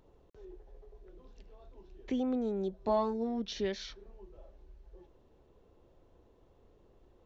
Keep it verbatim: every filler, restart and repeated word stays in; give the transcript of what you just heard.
ты мне не получишь